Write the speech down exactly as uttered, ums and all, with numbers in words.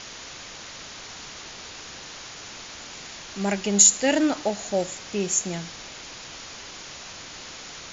моргенштерн ohov песня